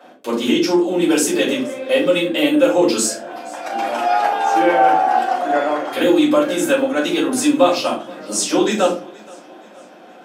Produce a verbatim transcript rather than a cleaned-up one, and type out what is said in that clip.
Voor die Heechul Universitetit Emrin Enver Hodges. Kreu i Partisë Demokratike Lulzim Basha zgjodhi ta